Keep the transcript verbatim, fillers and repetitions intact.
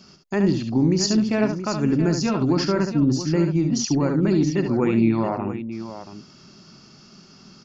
Anezgum is amek ara tqabel Maziɣ d wacu ara temmeslay yid-s war ma yella d wayen yuɛren.